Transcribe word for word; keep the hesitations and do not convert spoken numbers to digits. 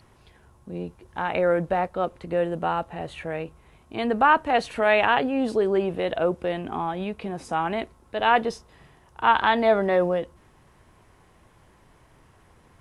We, I arrowed back up to go to the bypass tray. And the bypass tray, I usually leave it open. Uh, you can assign it, but I just, I, I never know what